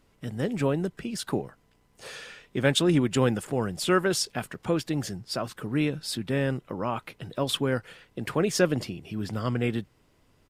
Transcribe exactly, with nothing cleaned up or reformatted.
and then joined the Peace Corps. Eventually, he would join the Foreign Service after postings in South Korea, Sudan, Iraq, and elsewhere. In twenty seventeen, he was nominated